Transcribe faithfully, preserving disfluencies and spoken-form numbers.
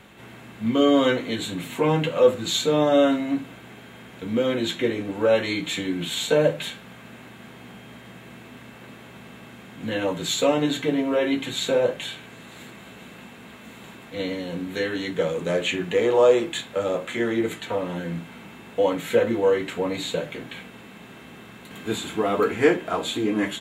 moon is in front of the sun. The moon is getting ready to set. Now the sun is getting ready to set. And there you go. That's your daylight uh, period of time on February twenty-second. This is Robert Hitt. I'll see you next